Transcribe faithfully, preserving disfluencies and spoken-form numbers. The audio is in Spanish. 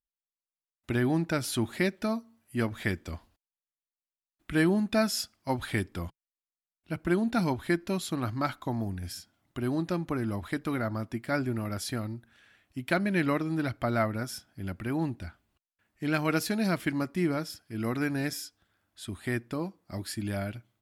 Preguntas sujeto y objeto. Preguntas objeto. Las preguntas objeto son las más comunes. Preguntan por el objeto gramatical de una oración y cambian el orden de las palabras en la pregunta. En las oraciones afirmativas, el orden es sujeto, auxiliar,